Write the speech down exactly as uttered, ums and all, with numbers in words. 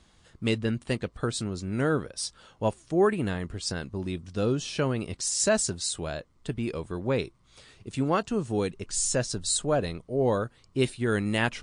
made them think a person was nervous, while forty-nine percent believed those showing excessive sweat to be overweight. If you want to avoid excessive sweating, or if you're a natu-